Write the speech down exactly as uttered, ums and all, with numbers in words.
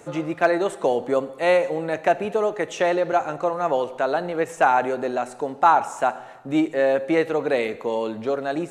Oggi di Caleidoscopio è un capitolo che celebra ancora una volta l'anniversario della scomparsa di eh, Pietro Greco, il giornalista